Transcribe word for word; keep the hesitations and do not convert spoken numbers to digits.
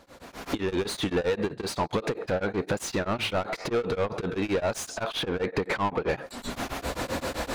Il a reçu l'aide de son protecteur et patient Jacques Théodore de Bryas, archevêque de Cambrai.